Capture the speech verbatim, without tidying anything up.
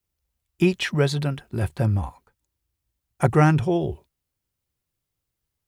Each resident left their mark. A grand hall.